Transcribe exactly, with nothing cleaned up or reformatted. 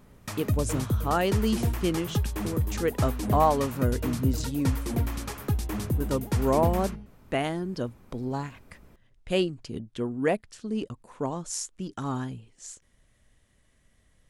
It was a highly finished portrait of Oliver in his youth, with a broad band of black painted directly across the eyes.